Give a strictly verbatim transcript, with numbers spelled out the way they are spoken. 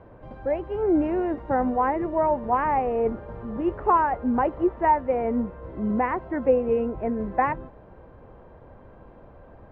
Breaking news from Wide Worldwide. We caught Mikey Seven masturbating in the back